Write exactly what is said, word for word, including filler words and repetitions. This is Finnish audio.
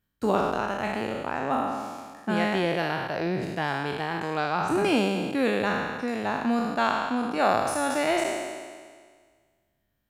tuottaa kilpailua. Ja tietää yhtään mitään tulevasta. Niin, kyllä, kyllä. Mutta, mutta joo, se on se